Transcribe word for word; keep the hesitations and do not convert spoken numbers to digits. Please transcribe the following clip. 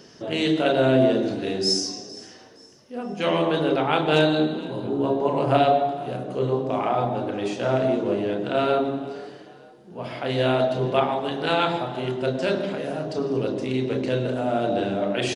حقيقة لا يجلس، يرجع من العمل وهو مرهق، يأكل طعام العشاء وينام. وحياة بعضنا حقيقة حياة رتيبة كالآلة.